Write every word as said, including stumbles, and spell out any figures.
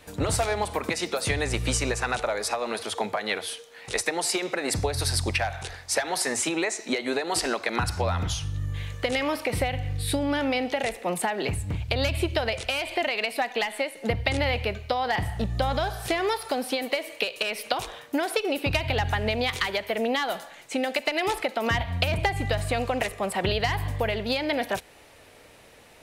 No sabemos por qué situaciones difíciles han atravesado nuestros compañeros. Estemos siempre dispuestos a escuchar, seamos sensibles y ayudemos en lo que más podamos. Tenemos que ser sumamente responsables. El éxito de este regreso a clases depende de que todas y todos seamos conscientes que esto no significa que la pandemia haya terminado, sino que tenemos que tomar esta situación con responsabilidad por el bien de nuestra familia.